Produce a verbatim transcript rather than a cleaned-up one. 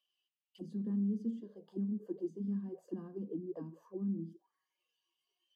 Die sudanesische Regierung wird die Sicherheitslage in Darfur nicht